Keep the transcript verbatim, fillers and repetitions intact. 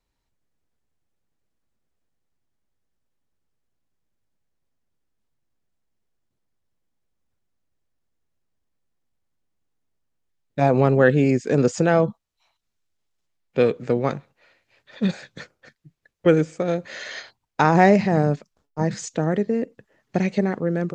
That one where he's in the snow, the the one with his son. I have I've started it, but I cannot remember